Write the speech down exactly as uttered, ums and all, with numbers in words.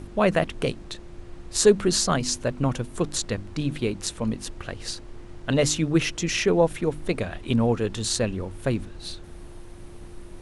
Why that gate, so precise that not a footstep deviates from its place, unless you wish to show off your figure in order to sell your favors?